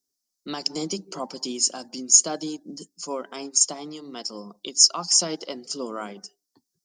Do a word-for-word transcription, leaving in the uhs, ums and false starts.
Magnetic properties have been studied for einsteinium metal, its oxide and fluoride.